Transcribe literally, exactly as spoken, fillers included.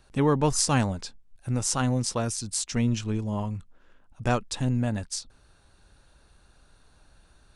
They were both silent, and the silence lasted strangely long, about ten minutes.